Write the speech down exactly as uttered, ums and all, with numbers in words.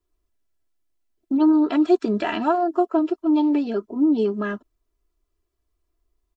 Nhưng em thấy tình trạng đó có con chức hôn nhân bây giờ cũng nhiều mà.